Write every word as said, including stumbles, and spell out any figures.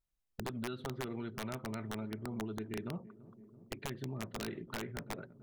Itu dia semua orang boleh panah, panah, panah gitu, mulai jadi itu, ikai cuma atarai, ikai hatarai.